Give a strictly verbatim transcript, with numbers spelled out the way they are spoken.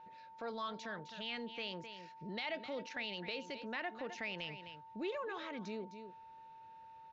for long-term canned things, medical training, basic medical training. We don't know how to do